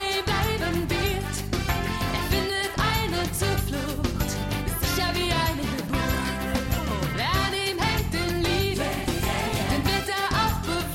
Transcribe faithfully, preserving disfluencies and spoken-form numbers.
bleiben wird. Er findet eine Zuflucht, sicher wie eine Geburt. Und an ihm hängt in Liebe, den wird er auch bewusst.